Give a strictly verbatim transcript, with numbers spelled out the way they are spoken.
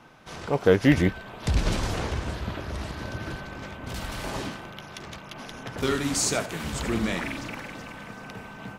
Okay, G G. Thirty seconds remain.